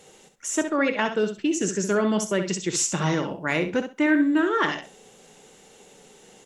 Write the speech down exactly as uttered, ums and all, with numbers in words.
separate out those pieces because they're almost like just your style, right? But they're not.